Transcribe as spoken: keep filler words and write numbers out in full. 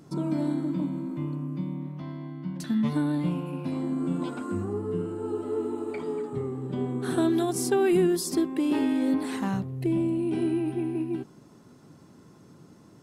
around tonight. I'm not so used to being happy.